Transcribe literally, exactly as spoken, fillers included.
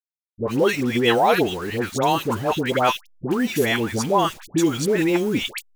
But lately the arrival rate has gone from helping about three families a month to as many a week.